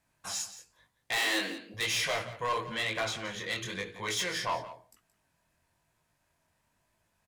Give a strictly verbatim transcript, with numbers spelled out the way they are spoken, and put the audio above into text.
and this shop brought many customers into the Quizzer shop.